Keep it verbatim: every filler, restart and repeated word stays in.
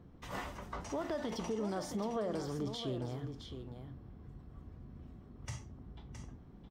Вот это теперь у нас новое развлечение.